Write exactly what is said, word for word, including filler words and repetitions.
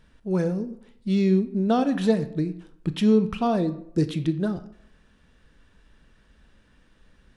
Well, you not exactly, but you implied that you did not.